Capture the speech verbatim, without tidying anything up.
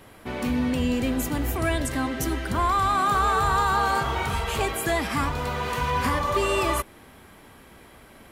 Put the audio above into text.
Meetings when friends come to call. It's the hap- happiest